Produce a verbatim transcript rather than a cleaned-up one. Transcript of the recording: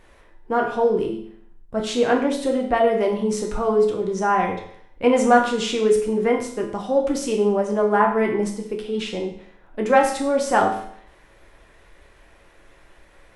Not wholly, but she understood it better than he supposed or desired, inasmuch as she was convinced that the whole proceeding was an elaborate mystification, addressed to herself,